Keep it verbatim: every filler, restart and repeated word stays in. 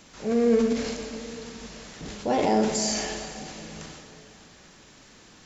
mm what else